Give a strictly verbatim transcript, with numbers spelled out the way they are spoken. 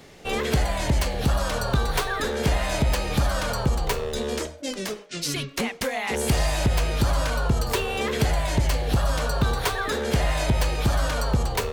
Shake that brass.